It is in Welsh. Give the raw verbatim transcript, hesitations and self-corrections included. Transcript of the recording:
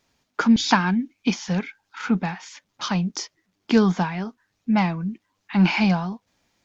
Cwmllan, uthr, rhywbeth, paent, gulddail, mewn, angheuol.